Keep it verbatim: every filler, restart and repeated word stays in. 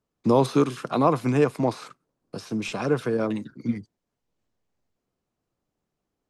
ناصر، انا اعرف ان هي في مصر، بس مش عارف هي. مم.